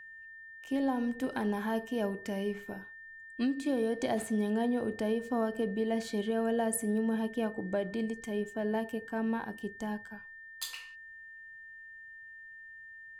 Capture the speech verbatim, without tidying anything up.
Kila mtu ana haki ya utaifa. Mtu yeyote asinyang'anywe utaifa wake bila sheria wala asinyimwe haki ya kubadili taifa lake kama akitaka.